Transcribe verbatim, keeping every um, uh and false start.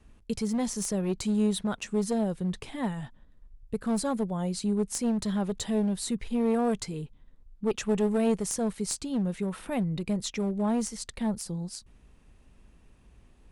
it is necessary to use much reserve and care, because otherwise you would seem to have a tone of superiority, which would array the self-esteem of your friend against your wisest counsels.